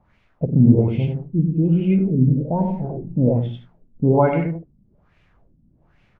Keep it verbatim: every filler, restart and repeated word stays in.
Accommodation is usually in the on-site dash provided